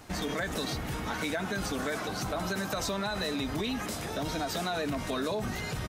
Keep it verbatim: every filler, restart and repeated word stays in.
Sus retos, agiganten sus retos. Estamos en esta zona de Lihui, estamos en la zona de Nopoló.